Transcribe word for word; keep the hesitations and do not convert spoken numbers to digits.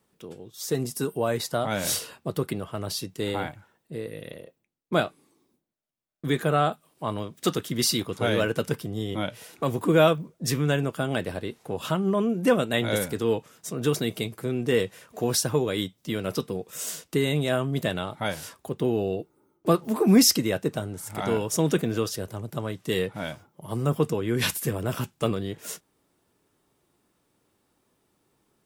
と先日お会いした、はい、まあ、時の話で、はい、えー、まあ上からあのちょっと厳しいことを言われた時に、はいはい、まあ、僕が自分なりの考えでやはりこう反論ではないんですけど、はい、その上司の意見組んでこうした方がいいっていうようなちょっと提案みたいなことを、はい、まあ、僕無意識でやってたんですけど、はい、その時の上司がたまたまいて、はい、あんなことを言うやつではなかったのに